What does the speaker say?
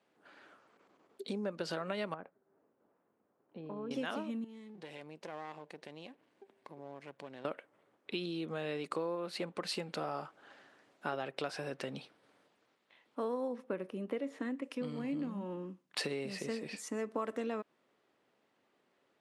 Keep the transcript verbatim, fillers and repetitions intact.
Y me empezaron a llamar. Y Oye, nada, qué genial. Dejé mi trabajo que tenía como reponedor y me dedico cien por ciento a, a dar clases de tenis. Oh, pero qué interesante, qué uh-huh. bueno. Sí, ese, sí, sí. Ese deporte, la